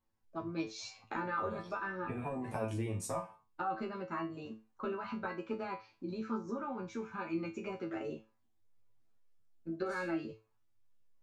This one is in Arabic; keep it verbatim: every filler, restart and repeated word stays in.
طب ماشي، انا هقول لك ماشي بقى. كده، احنا متعادلين صح؟ اه كده متعادلين، كل واحد بعد كده ليه فزورة ونشوف ه- النتيجة هتبقى ايه. الدور عليا.